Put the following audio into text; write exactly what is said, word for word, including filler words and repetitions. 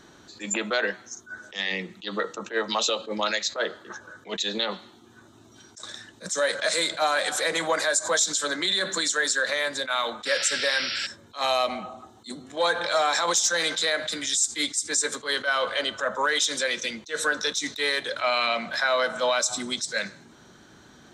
to get better and get prepare for myself for my next fight, which is now. That's right. Hey, uh, if anyone has questions from the media, please raise your hands and I'll get to them. Um, what? Uh, how was training camp? Can you just speak specifically about any preparations, anything different that you did? Um, how have the last few weeks been?